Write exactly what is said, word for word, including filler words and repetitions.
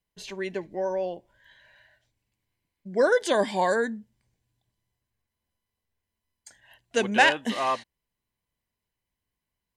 to read the rural. Words are hard. The ma- uh,